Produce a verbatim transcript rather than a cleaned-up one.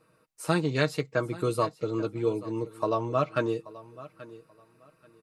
Sanki gerçekten bir göz altlarında bir yorgunluk falan var. Hani